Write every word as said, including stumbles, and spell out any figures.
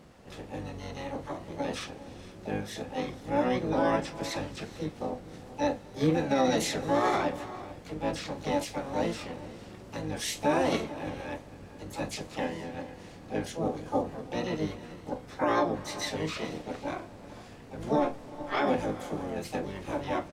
In the neonatal population, there's a very large percentage of people that, even though they survive conventional gas ventilation and they stay in an intensive care unit, there's what we call morbidity or problems associated with that. And what I would hope for is that we would have the opportunity